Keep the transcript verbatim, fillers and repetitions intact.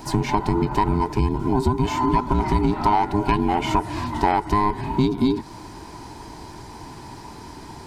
stb. Területén mozog, és gyakorlatilag így találtunk egymásra. Tehát így, így